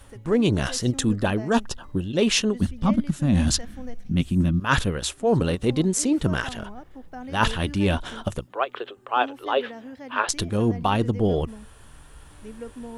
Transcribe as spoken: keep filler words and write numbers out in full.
bringing us into direct relation with public affairs, making them matter as formerly they didn't seem to matter. That idea of the bright little private life has to go by the board.